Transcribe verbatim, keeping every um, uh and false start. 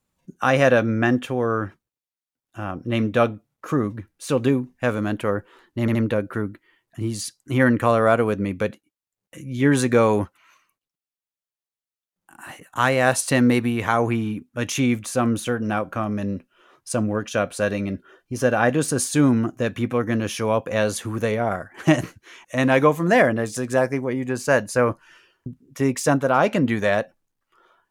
I had a mentor um, named Doug Krug, still do have a mentor named, named Doug Krug. He's here in Colorado with me, but years ago, I, I asked him maybe how he achieved some certain outcome in some workshop setting. And he said, I just assume that people are going to show up as who they are. And I go from there. And that's exactly what you just said. So to the extent that I can do that,